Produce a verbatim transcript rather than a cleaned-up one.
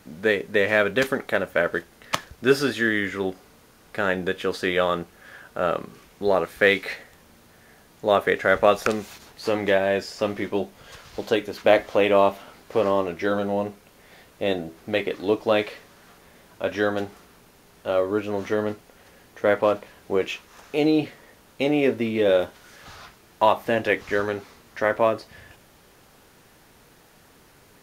they they have a different kind of fabric. This is your usual kind that you'll see on um, a lot of fake Lafayette tripods. Some some guys, some people will take this back plate off, put on a German one, and make it look like a German, uh, original German tripod. Which any any of the uh, authentic German tripods,